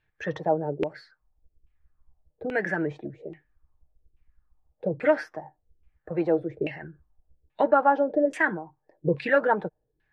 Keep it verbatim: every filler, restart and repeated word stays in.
przeczytał na głos. Tomek zamyślił się. To proste, powiedział z uśmiechem. Oba ważą tyle samo, bo kilogram to